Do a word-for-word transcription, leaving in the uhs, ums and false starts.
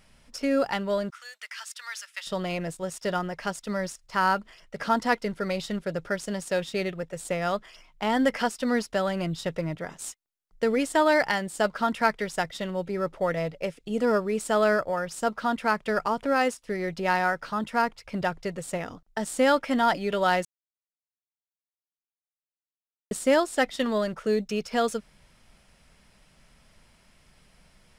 to, and we'll include the customer's official name as listed on the Customers tab, the contact information for the person associated with the sale, and the customer's billing and shipping address. The reseller and subcontractor section will be reported if either a reseller or subcontractor authorized through your D I R contract conducted the sale. A sale cannot utilize. The sales section will include details of